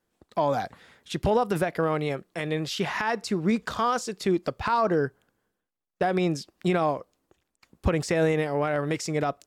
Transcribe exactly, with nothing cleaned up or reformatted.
all that. She pulled out the Vecuronium, and then she had to reconstitute the powder. That means, you know, putting saline in it or whatever, mixing it up